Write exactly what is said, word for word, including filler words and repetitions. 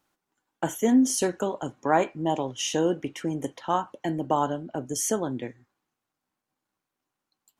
A thin circle of bright metal showed between the top and the bottom of the cylinder.